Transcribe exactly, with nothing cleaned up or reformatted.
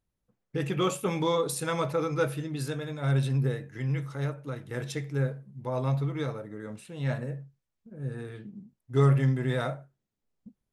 Peki dostum, bu sinema tadında film izlemenin haricinde günlük hayatla, gerçekle bağlantılı rüyalar görüyor musun? Yani e, gördüğün bir rüya